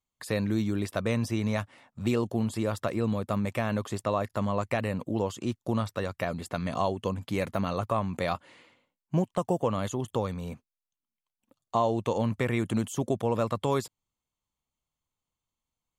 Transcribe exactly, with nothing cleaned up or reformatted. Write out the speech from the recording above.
Sen lyijyllistä bensiiniä vilkun sijasta ilmoitamme käännöksistä laittamalla käden ulos ikkunasta ja käynnistämme auton kiertämällä kampea, mutta kokonaisuus toimii. Auto on periytynyt sukupolvelta toiseen.